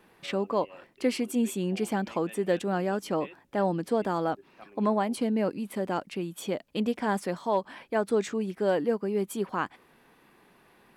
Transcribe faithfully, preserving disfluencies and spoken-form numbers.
收购，这是进行这项投资的重要要求，但我们做到了。我们完全没有预测到这一切。Indica 随后要做出一个六个月计划。